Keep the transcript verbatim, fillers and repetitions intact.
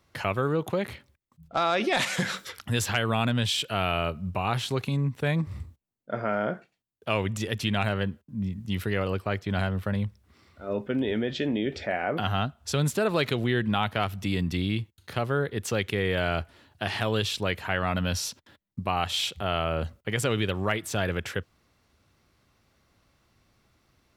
cover real quick? Uh, yeah. This Hieronymus uh, Bosch looking thing. Uh huh. Oh, do, do you not have it? Do you forget what it looked like? Do you not have it in front of you? Open image in new tab. Uh huh. So instead of like a weird knockoff D and D cover, it's like a uh, a hellish like Hieronymus Bosch. Uh, I guess that would be the right side of a trip.